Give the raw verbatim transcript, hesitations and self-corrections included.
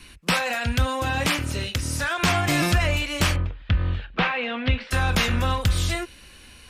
but I know what it takes. I'm motivated by a mix of emotion